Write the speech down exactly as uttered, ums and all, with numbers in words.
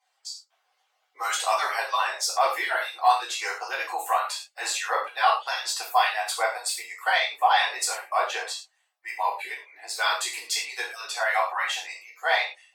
Most other headlines are veering on the geopolitical front, as Europe now plans to finance weapons for Ukraine via its own budget. Meanwhile, Putin has vowed to continue the military operation in Ukraine